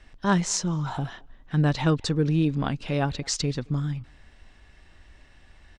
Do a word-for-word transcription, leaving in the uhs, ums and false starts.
I saw her, and that helped to relieve my chaotic state of mind.